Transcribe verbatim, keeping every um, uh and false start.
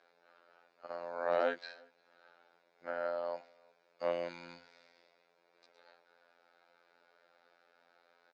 Alright. Now, um...